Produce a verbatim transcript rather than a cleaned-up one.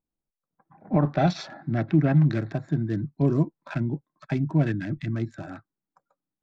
Hortaz, naturan gertatzen den oro Jainkoaren emaitza da.